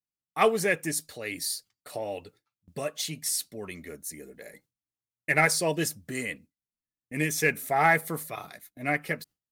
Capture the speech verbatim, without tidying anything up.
I was at this place called Butt Cheeks Sporting Goods the other day, and I saw this bin, and it said five for five, and I kept